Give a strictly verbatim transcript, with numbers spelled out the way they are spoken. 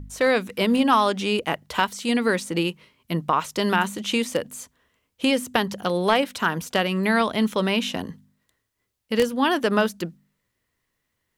Professor of Immunology at Tufts University in Boston, Massachusetts. He has spent a lifetime studying neural inflammation. It is one of the most